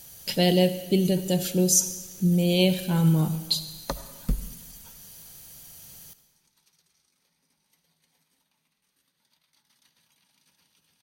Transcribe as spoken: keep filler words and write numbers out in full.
Quelle bildet der Fluss Mehrammat.